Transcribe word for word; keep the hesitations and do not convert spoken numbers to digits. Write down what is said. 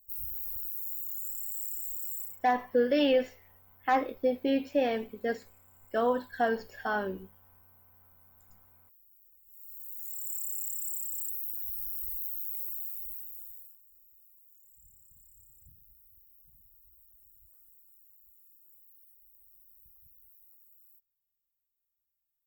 The police had interviewed him in his Gold Coast home.